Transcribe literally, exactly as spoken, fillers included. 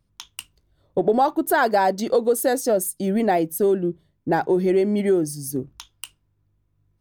Okpomọkụ taa ga-adị ogo Celsius iri na itoolu na ohere mmiri ozuzo.